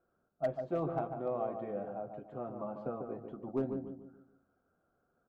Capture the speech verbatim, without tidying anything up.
I still have no idea how to turn myself into the wind.